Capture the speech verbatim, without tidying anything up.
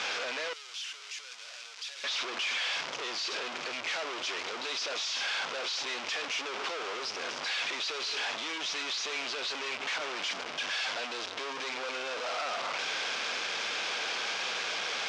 an area of scripture and a text which is encouraging. At least that's that's the intention of Paul, isn't it? He says, use these things as an encouragement and as building one another up.